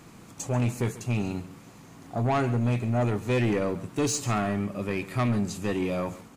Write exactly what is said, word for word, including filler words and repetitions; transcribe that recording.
twenty fifteen, I wanted to make another video, but this time of a Cummins video.